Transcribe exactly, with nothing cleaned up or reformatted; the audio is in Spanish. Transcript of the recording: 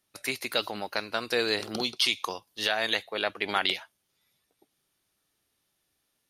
artística como cantante desde muy chico, ya en la escuela primaria.